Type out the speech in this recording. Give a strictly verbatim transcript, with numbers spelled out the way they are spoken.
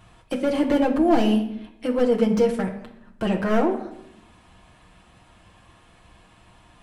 If it had been a boy, it would have been different, but a girl?